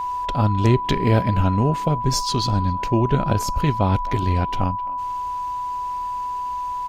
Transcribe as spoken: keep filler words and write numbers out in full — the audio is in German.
an lebte er in Hannover bis zu seinem Tode als Privatgelehrter.